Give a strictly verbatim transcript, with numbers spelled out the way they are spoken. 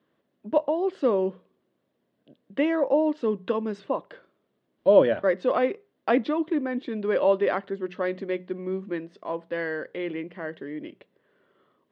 But also, they're also dumb as fuck. Oh, yeah. Right, so I, I jokingly mentioned the way all the actors were trying to make the movements of their alien character unique.